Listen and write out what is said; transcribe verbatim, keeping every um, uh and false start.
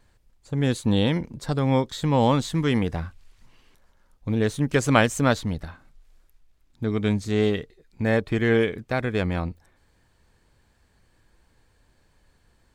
선미 예수님, 차동욱 시몬 신부입니다. 오늘 예수님께서 말씀하십니다. 누구든지 내 뒤를 따르려면